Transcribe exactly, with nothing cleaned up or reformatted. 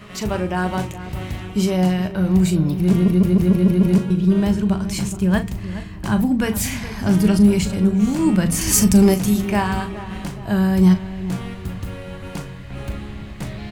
třeba dodávat, že muži nikdy víme zhruba od šesti let a vůbec, a zdůrazňuji ještě jednou, vůbec se to netýká uh, nějak